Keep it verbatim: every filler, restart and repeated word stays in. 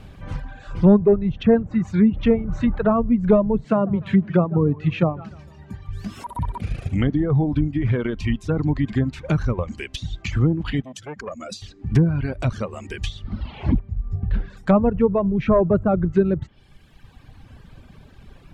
ლონდონის ჩელსის რის ჯეიმსი ტრავმის გამო სამი თვით გამოეთიშა. Media Holding-ი ჰერეთი წარმოგიდგენთ ახალ ამბებს. ჩვენ ვყიდით რეკლამას და არა ახალ ამბებს. გამარჯობა, მუშაობას აგრძელებს